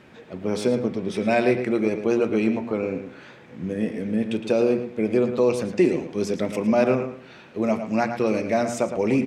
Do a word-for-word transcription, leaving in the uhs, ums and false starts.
acusaciones constitucionales, creo que después de lo que vimos con el, el ministro Chadwick, perdieron todo el sentido, pues se transformaron en una, un acto de venganza política.